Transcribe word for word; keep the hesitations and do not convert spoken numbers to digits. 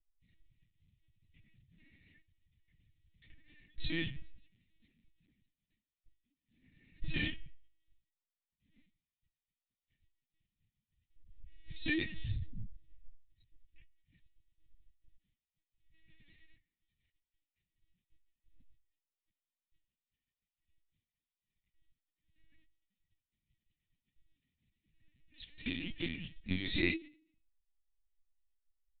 Sí. Sí. Sí. Sí. Sí.